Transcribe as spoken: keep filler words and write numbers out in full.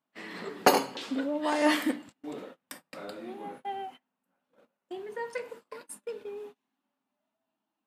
Di ba kaya?